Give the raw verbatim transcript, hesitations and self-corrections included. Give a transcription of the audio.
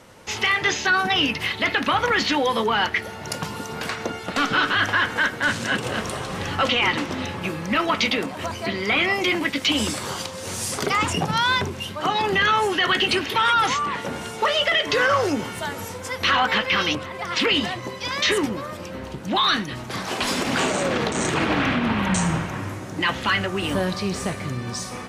Stand aside! Let the botherers do all the work! Okay, Adam, you know what to do. Blend in with the team. Guys, come on! Oh no, they're working too fast! What are you gonna do? Power cut coming. Three, two, one. Now find the wheel. Thirty seconds.